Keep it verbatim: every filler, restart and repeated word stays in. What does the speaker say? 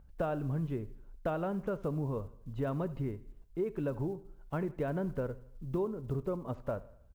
ताल म्हणजे तालांचा समूह ज्यामध्ये एक लघु आणि त्यानंतर दोन ध्रुतम असतात.